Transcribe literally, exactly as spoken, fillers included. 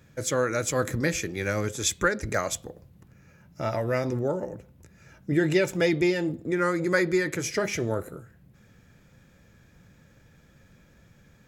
That's our that's our commission, you know, is to spread the gospel uh, around the world. Your gift may be in, you know, you may be a construction worker.